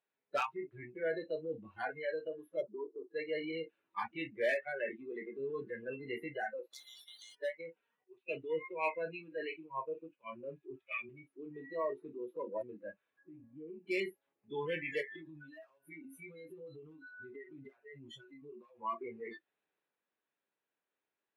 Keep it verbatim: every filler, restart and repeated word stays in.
काफ़ी घंटे रहते तब वो बाहर नहीं आता, तब उसका दोस्त सोचता है कि ये आखिर गया कहाँ लड़की को लेके, तो वो जंगल में जैसे जाता है कि उसका दोस्त तो वहाँ पर नहीं मिलता, लेकिन वहाँ पर कुछ कॉन्डम्स, कुछ कामिनी फूल मिलते हैं और उसके दोस्त को अवार्ड मिलता है। तो यही केस दोनों डिटेक्टिव को मिला है और फिर इसी वजह से वो दोनों डिटेक्टिव जाते हैं मुशादी को वहाँ पे इन्वेस्ट